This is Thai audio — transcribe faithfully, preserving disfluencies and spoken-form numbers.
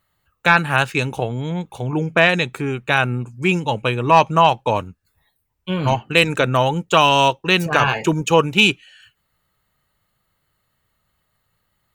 การหาเสียงของของลุงแป๊ะเนี่ยคือการวิ่งออกไปรอบนอกก่อนเนาะเล่นกับน้องจอกเล่นกับชุมชนที่